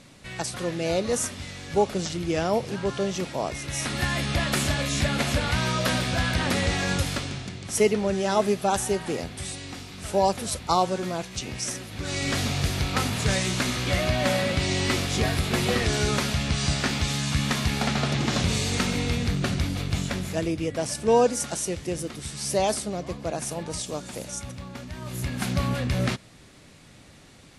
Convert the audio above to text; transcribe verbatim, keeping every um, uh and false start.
as bromélias, bocas de leão e botões de rosas. Cerimonial Vivace Eventos. Fotos Álvaro Martins. Galeria das Flores, a certeza do sucesso na decoração da sua festa.